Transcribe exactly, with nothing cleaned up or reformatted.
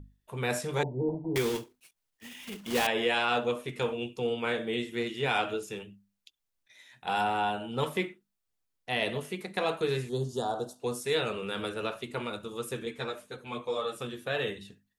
começa a invadir o rio. E aí a água fica um tom mais, meio esverdeado, assim. Ah, não fica, é, não fica aquela coisa esverdeada, tipo oceano, né? Mas ela fica, ma- você vê que ela fica com uma coloração diferente.